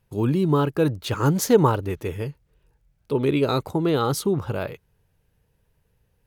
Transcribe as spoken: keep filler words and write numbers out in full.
गोली मारकर जान से मार देते हैं तो मेरी आँखों में आँसू भर आए।